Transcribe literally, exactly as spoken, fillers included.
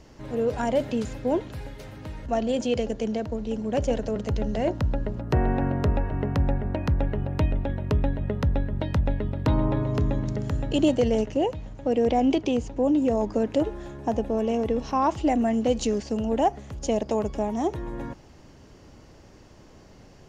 ഒരു അര ടീസ്പൂൺ വലിയ ജീരകത്തിൻ്റെ പൊടിയും കൂടെ ചേർത്ത് കൊടുത്തിട്ടുണ്ട്. ഇനി ഇതിലേക്ക് ഒരു രണ്ട് ടീസ്പൂൺ യോഗേർട്ടും അതുപോലെ ഒരു ഹാഫ് ലെമണിൻ്റെ ജ്യൂസും കൂടെ ചേർത്ത് കൊടുക്കുകയാണ്.